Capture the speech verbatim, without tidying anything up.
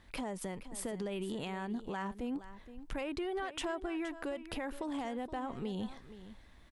"Cousin," said Lady Anne, laughing, "pray do not trouble your good careful head about me.